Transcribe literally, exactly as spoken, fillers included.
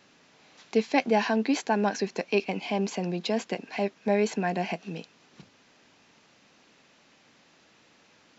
they fed their hungry stomachs with the egg and Ham Sandwiches that Mary's mother had made